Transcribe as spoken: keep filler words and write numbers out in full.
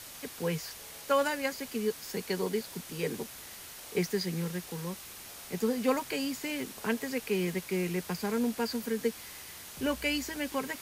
Pues todavía se quedó, se quedó discutiendo este señor de color. Entonces yo lo que hice, antes de que, de que le pasaran un paso enfrente, lo que hice mejor de